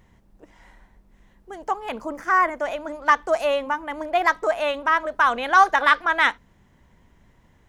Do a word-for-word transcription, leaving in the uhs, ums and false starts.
มึงต้องเห็นคุณค่าในตัวเองมึงรักตัวเองบ้างนะมึงได้รักตัวเองบ้างหรือเปล่าเนี่ยนอกจากรักมันอะ